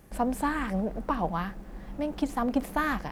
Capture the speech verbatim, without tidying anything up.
ซ้ำซากเปล่าวะแม่งคิดซ้ำคิดซากอะ